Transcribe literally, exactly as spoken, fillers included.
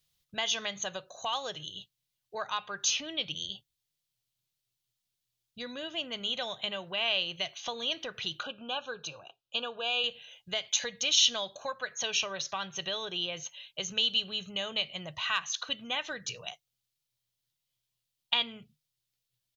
measurements of equality or opportunity, you're moving the needle in a way that philanthropy could never do it, in a way that traditional corporate social responsibility, as, as maybe we've known it in the past, could never do it. And